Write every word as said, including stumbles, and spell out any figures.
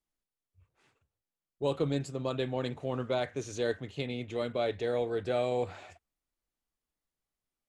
Welcome into the Monday Morning Cornerback. This is Eric McKinney, joined by Daryl Rideau.